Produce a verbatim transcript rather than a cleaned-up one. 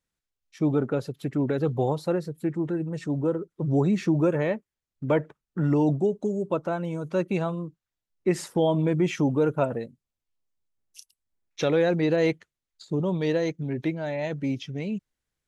Sugar का substitute है, ऐसे बहुत सारे सब्स्टिट्यूट है जिनमें शुगर वही शुगर है, बट लोगों को वो पता नहीं होता कि हम इस फॉर्म में भी शुगर खा रहे हैं। चलो यार, मेरा एक सुनो, मेरा एक मीटिंग आया है बीच में ही,